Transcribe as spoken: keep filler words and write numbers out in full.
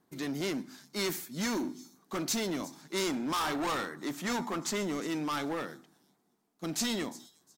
in him. If you continue in my word. If you continue in my word. Continue.